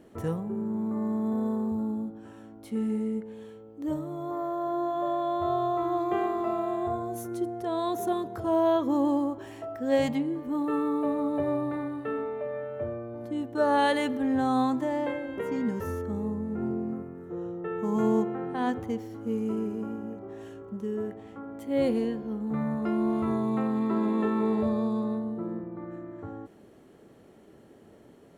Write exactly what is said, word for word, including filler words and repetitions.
Dans tu danses, tu danses encore au gré du vent, tu bats les blancs des innocents, oh, à tes fées de Téhéran.